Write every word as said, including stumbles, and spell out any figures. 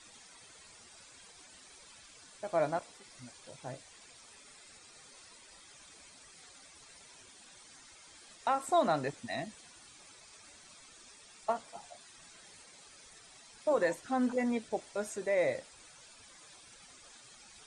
だからなくしてみますよ。はい。あ、そうなんですね。あ、そうです。完全にポップスで、